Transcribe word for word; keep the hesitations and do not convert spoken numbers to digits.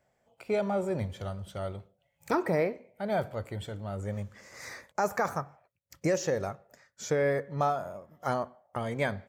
כי המאזינים שלנו שאלו. אוקיי. אני אוהב פרקים של מאזינים. אז ככה, יש שאלה, שמה, העניין